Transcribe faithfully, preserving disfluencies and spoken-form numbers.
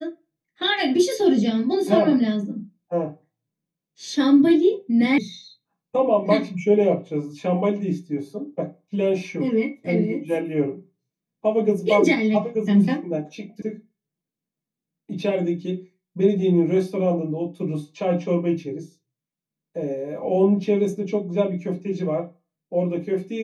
Hayır, bir şey soracağım. Bunu sormam Ha, lazım. ha. Şambali nerede? Tamam bak Heh, şimdi şöyle yapacağız. Şambali de istiyorsun. Bak plan şu. evet, Ben evet. güncelliyorum. Hava gazı fabri- Güncelle hava gazımız kankam. üstünden çıktık. İçerideki belediyenin restoranında otururuz. Çay çorba içeriz. Ee, onun çevresinde çok güzel bir köfteci var. Orada köfte